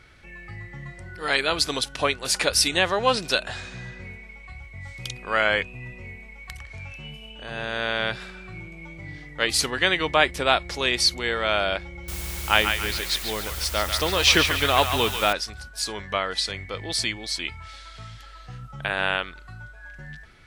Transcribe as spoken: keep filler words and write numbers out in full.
Right, that was the most pointless cutscene ever, wasn't it? Right. Uh, right, so we're going to go back to that place where uh, I was exploring at the start. I'm still not sure if I'm going to upload that, it's so embarrassing, but we'll see, we'll see. Um...